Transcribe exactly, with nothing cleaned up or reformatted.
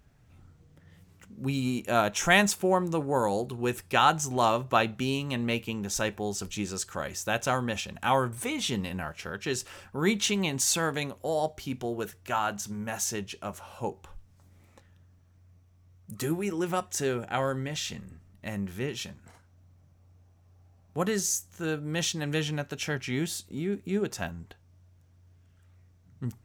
We uh, transform the world with God's love by being and making disciples of Jesus Christ. That's our mission. Our vision in our church is reaching and serving all people with God's message of hope. Do we live up to our mission and vision? What is the mission and vision at the church you you, you attend?